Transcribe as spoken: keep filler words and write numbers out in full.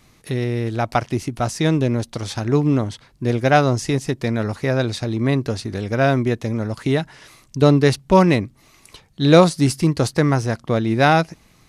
eh, la participación de nuestros alumnos del grado en Ciencia y Tecnología de los Alimentos y del grado en Biotecnología, donde exponen los distintos temas de actualidad